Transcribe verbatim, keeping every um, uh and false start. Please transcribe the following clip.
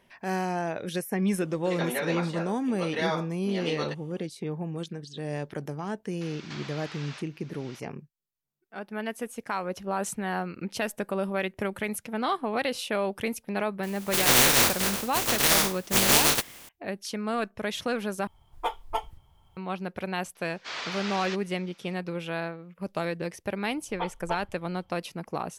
е, вже самі задоволені своїм вином, і вони говорять, що його можна вже продавати і давати не тільки друзям. От мене це цікавить, власне, часто, коли говорять про українське вино, говорять, що українські винороби не бояться експериментувати, пробувати нове. Чи ми от пройшли вже за... можна принести вино людям, які не дуже готові до експериментів, і сказати, воно точно класне?